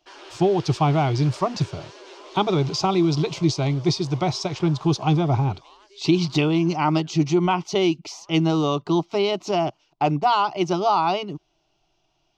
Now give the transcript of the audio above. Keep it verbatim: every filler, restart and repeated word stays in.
four to five hours in front of her. And by the way, that Sally was literally saying, this is the best sexual intercourse I've ever had. She's doing amateur dramatics in the local theatre. And that is a line